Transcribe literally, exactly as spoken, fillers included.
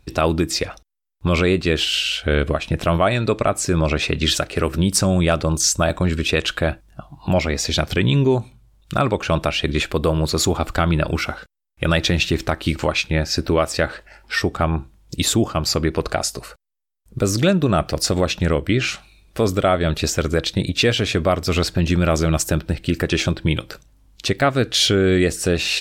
ta audycja. Może jedziesz właśnie tramwajem do pracy, może siedzisz za kierownicą jadąc na jakąś wycieczkę, może jesteś na treningu, albo krzątasz się gdzieś po domu ze słuchawkami na uszach. Ja najczęściej w takich właśnie sytuacjach szukam i słucham sobie podcastów. Bez względu na to, co właśnie robisz, pozdrawiam Cię serdecznie i cieszę się bardzo, że spędzimy razem następnych kilkadziesiąt minut. Ciekawe, czy jesteś